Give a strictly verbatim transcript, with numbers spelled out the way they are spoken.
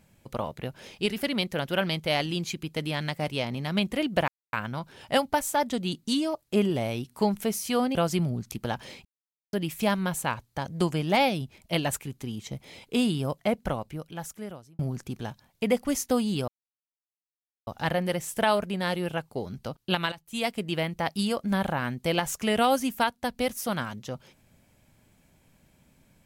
proprio. Il riferimento naturalmente è all'incipit di Anna Karenina, mentre il brano è un passaggio di Io e lei, confessioni rosi multipla, di Fiamma Satta, dove lei è la scrittrice e io è proprio la sclerosi multipla, ed è questo io a rendere straordinario il racconto, la malattia che diventa io narrante, la sclerosi fatta personaggio.